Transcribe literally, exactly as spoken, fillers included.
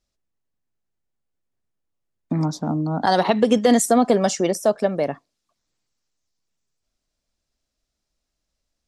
ما شاء الله، انا بحب جدا السمك المشوي، لسه واكله امبارح.